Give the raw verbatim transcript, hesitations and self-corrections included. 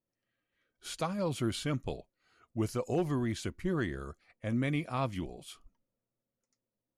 Styles are simple, with the ovary superior and many ovules.